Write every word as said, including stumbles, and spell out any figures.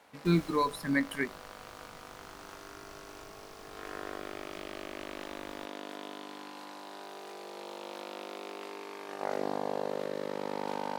Maple Grove Cemetery.